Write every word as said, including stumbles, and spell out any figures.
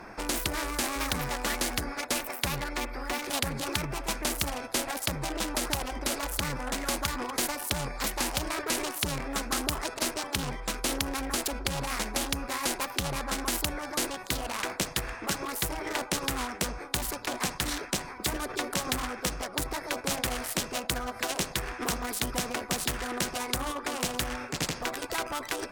Mamacita, despacito, no te aloques. Poquito a poquito.